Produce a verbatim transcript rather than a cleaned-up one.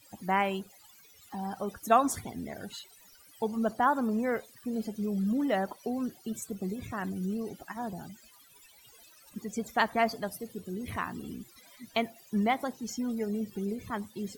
bij uh, ook transgenders. Op een bepaalde manier vinden ze het heel moeilijk om iets te belichamen hier op aarde. Want het zit vaak juist in dat stukje belichaming. En met dat je ziel hier niet belichaamd is